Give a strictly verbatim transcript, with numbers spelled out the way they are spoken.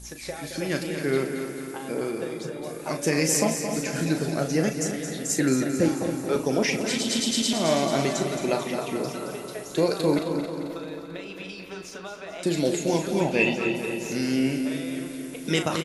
Je souligne un truc euh, intéressant que tu fais de façon indirecte, c'est le paiement. Euh, quand moi je suis un, un métier pour l'argent, tu vois. Toi, toi, oui. Tu sais, je m'en fous un peu en réalité. Mmh. Mais par